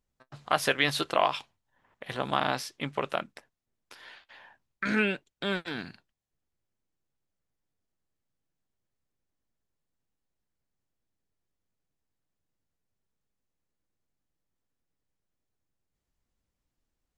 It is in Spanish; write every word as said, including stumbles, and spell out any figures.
hacer bien su trabajo. Es lo más importante.